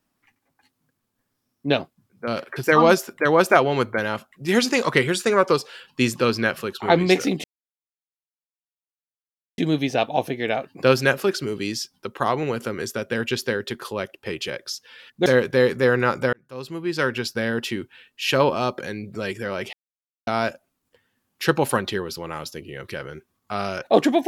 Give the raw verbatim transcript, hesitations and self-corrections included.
No. Because uh, there um, was there was that one with Ben Affleck. Here's the thing. Okay, here's the thing about those these those Netflix movies. I'm mixing two, two movies up. I'll figure it out. Those Netflix movies. The problem with them is that they're just there to collect paychecks. They're they're they're not there. Those movies are just there to show up and like they're like, uh, Triple Frontier was the one I was thinking of, Kevin. Uh, oh, Triple